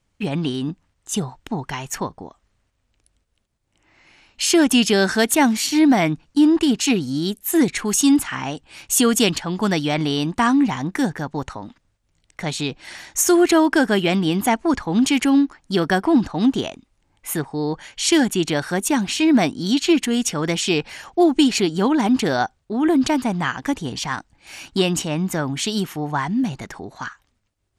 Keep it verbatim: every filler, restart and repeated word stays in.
园林就不该错过。设计者和匠师们因地制宜，自出心裁，修建成功的园林当然各个不同。可是苏州各个园林在不同之中有个共同点，似乎设计者和匠师们一致追求的是，务必使游览者无论站在哪个点上，眼前总是一幅完美的图画。